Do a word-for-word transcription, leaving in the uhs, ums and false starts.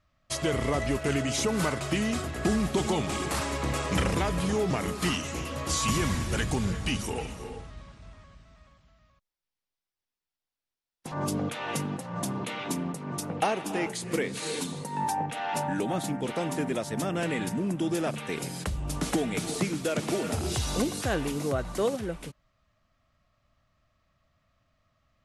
De Radio Televisión Martí punto com. Radio Martí, siempre contigo. Arte Express, lo más importante de la semana en el mundo del arte, con Exilda Arjona. Un saludo a todos los que